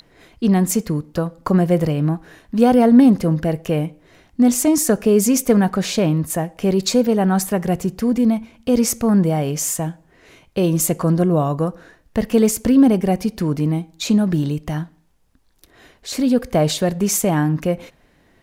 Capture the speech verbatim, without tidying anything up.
Innanzitutto, come vedremo, vi è realmente un perché, nel senso che esiste una coscienza che riceve la nostra gratitudine e risponde a essa, e in secondo luogo, perché l'esprimere gratitudine ci nobilita. Sri Yukteswar disse anche: